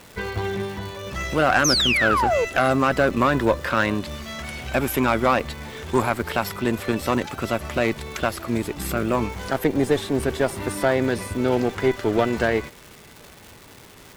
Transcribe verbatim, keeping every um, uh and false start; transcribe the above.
Well, I am a composer. Um, I don't mind what kind. Everything I write will have a classical influence on it because I've played classical music for so long. I think musicians are just the same as normal people. One day